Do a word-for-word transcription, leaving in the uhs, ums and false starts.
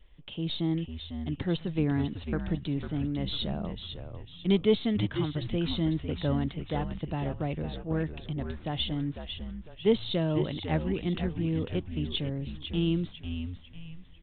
and perseverance for producing this show. In addition to conversations that go into depth about a writer's work and obsessions, this show and every interview it features aims